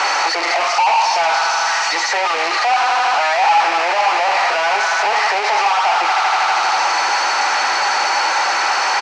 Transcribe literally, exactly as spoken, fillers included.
Você tem força de ser eleita é, a primeira mulher trans prefeita de uma capital.